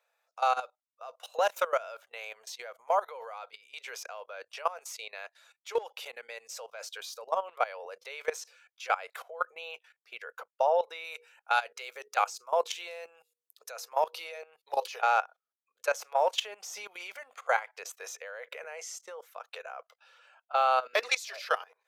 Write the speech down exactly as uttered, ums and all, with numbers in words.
Uh, a plethora of names. You have Margot Robbie, Idris Elba, John Cena, Joel Kinnaman, Sylvester Stallone, Viola Davis, Jai Courtney, Peter Capaldi, uh, David Dastmalchian, Dastmalchian, Malchian. Uh, Dastmalchian. See, we even practiced this, Eric, and I still fuck it up. Um, At least you're trying.